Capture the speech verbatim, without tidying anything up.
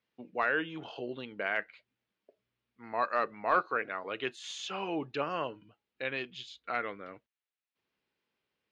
why are you holding back Mark, uh, Mark right now? Like, it's so dumb. And it just, I don't know.